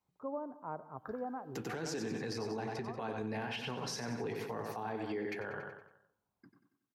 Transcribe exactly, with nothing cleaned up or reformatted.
The President is elected by the National Assembly for a five-year term.